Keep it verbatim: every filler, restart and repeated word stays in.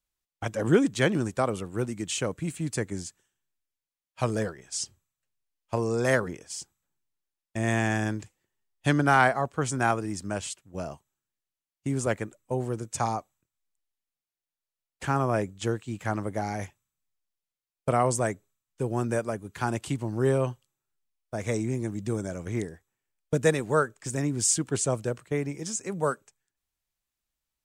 I, I really genuinely thought it was a really good show. Pete Fiutak is hilarious. Hilarious. And him and I, our personalities meshed well. He was like an over-the-top, kind of like jerky kind of a guy. But I was like the one that like would kind of keep him real. Like, hey, you ain't going to be doing that over here. But then it worked because then he was super self-deprecating. It just, it worked.